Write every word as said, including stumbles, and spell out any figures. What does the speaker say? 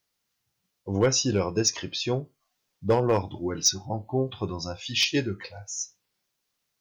Voici leurs descriptions, dans l'ordre où elles se rencontrent dans un fichier de classe.